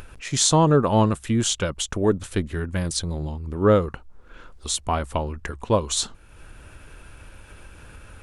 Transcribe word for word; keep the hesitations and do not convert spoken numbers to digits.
She sauntered on a few steps toward the figure advancing along the road. The spy followed her close.